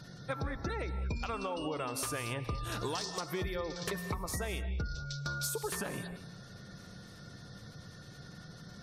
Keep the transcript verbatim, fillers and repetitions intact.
every day. I don't know what I'm saying. Like my video if I'm a Saiyan. Super Saiyan.